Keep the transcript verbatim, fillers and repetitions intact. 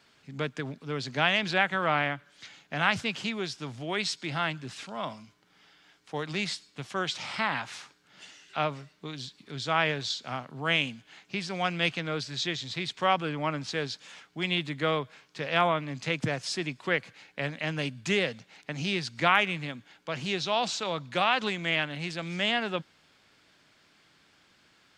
But the, there was a guy named Zechariah, and I think he was the voice behind the throne for at least the first half of Uzziah's uh, reign. He's the one making those decisions. He's probably the one that says, we need to go to Ellen and take that city quick. And, and they did. And he is guiding him. But he is also a godly man, and he's a man of the